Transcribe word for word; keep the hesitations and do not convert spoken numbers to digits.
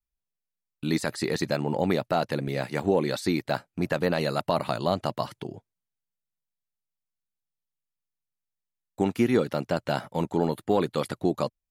Lisäksi esitän mun omia päätelmiä ja huolia siitä, mitä Venäjällä parhaillaan tapahtuu. Kun kirjoitan tätä, on kulunut puolitoista kuukautta